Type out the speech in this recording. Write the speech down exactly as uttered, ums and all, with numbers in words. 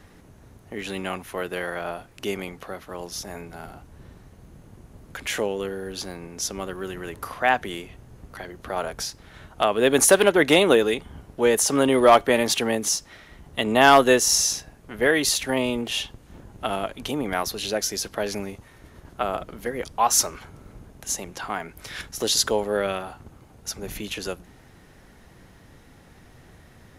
They're usually known for their uh, gaming peripherals and uh, controllers and some other really, really crappy, crappy products. Uh, but they've been stepping up their game lately with some of the new Rock Band instruments, and now this very strange uh, gaming mouse, which is actually surprisingly uh, very awesome at the same time. So let's just go over uh, some of the features of